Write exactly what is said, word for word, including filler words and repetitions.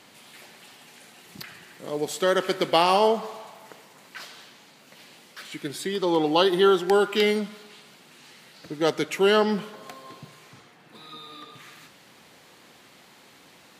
Uh, we'll start up at the bow. As you can see, the little light here is working. We've got the trim.